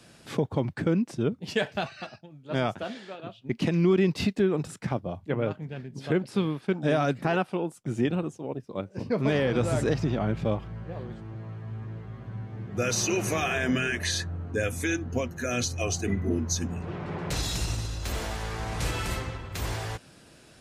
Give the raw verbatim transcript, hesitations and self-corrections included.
vorkommen könnte. Ja, und lass ja. uns dann überraschen. Wir kennen nur den Titel und das Cover. Ja, aber den Film zu finden, ja, den keiner von uns gesehen hat, ist aber auch nicht so einfach. Nee, das sagen. ist echt nicht einfach. Das Sofa IMAX, der Filmpodcast aus dem Wohnzimmer.